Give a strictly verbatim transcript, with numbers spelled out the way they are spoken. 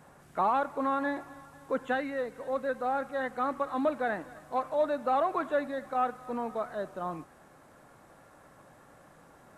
कारकुनाने को चाहिए कि ओहदेदार के अहकाम पर अमल करें और ओहदेदारों को चाहिए कारकुनों का एहतराम